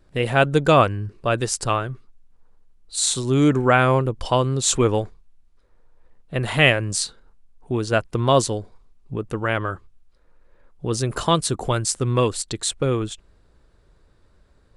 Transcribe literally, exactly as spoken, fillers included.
They had the gun, by this time, slewed round upon the swivel, and Hans, who was at the muzzle with the rammer, was in consequence the most exposed.